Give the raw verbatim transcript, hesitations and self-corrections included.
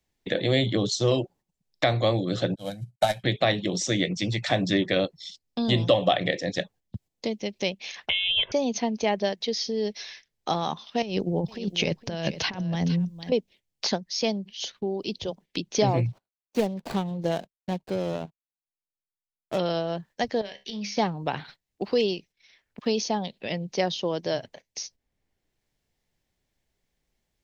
的，因为有时候钢管舞很多人戴会戴有色眼镜去看这个运嗯，动吧，应该这样讲。对对对。建议参加的就是呃会，我会觉得他们会呈现出一种比较嗯哼，健康的那个呃那个印象吧，不会不会像人家说的